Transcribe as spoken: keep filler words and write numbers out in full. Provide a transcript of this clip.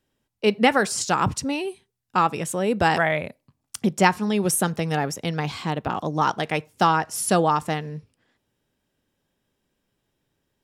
it never stopped me, obviously, but right. it definitely was something that I was in my head about a lot. Like I thought so often,